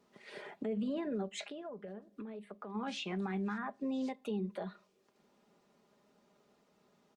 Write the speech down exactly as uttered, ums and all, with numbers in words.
We wienen op Skylge mei fakânsje mei maten yn 'e tinte.